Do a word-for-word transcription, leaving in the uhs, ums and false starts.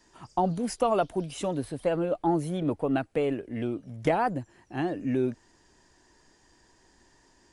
En boostant la production de ce fameux enzyme qu'on appelle le G A D, hein, le